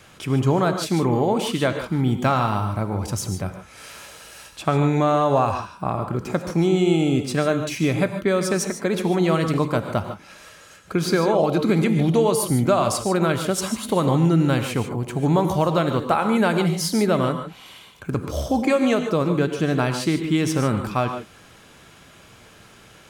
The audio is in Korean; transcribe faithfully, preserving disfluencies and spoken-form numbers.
기분 좋은 아침으로 시작합니다 라고 하셨습니다. 장마와 아, 그리고 태풍이 지나간 뒤에 햇볕의 색깔이 조금은 연해진 것 같다. 글쎄요, 어제도 굉장히 무더웠습니다. 서울의 날씨는 삼십 도가 넘는 날씨였고 조금만 걸어다녀도 땀이 나긴 했습니다만 그래도 폭염이었던 몇 주 전의 날씨에 비해서는 가을